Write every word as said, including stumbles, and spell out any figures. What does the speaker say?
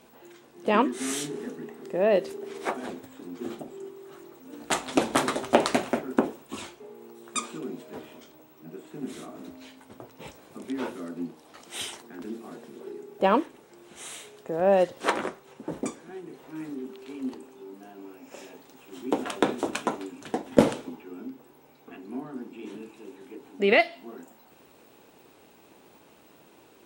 Down? Good. Down? Good. Leave it.